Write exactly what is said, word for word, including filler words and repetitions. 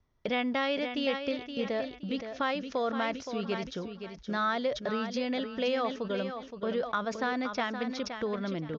രണ്ടായിരത്തിയെട്ടിൽ ഇത് big five format സ്വീകരിച്ചു. നാല് റീജിയണൽ പ്ലേ ഓഫുകളും ഒരു അവസാന ചാമ്പ്യൻഷിപ്പ് ടൂർണമെന്റും.